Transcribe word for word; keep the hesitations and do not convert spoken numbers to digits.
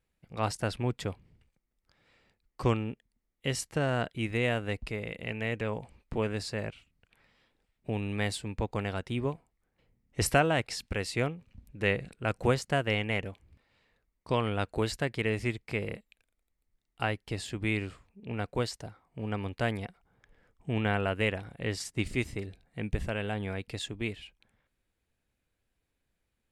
gastas mucho. Con esta idea de que enero puede ser un mes un poco negativo, está la expresión de la cuesta de enero. Con la cuesta quiere decir que hay que subir una cuesta, una montaña, una ladera. Es difícil empezar el año, hay que subir.